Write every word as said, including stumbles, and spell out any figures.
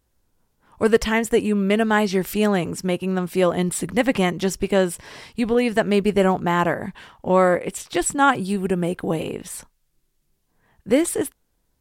Or the times that you minimize your feelings, making them feel insignificant just because you believe that maybe they don't matter, or it's just not you to make waves. This is